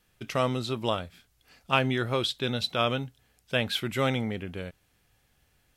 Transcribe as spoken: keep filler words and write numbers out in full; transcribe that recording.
The Traumas of Life. I'm your host, Dennis Dobbin. Thanks for joining me today.